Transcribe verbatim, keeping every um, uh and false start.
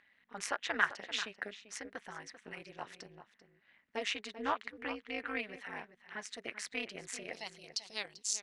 On such a matter she could sympathise with Lady Lufton, though she did not completely agree with her as to the expediency of any interference.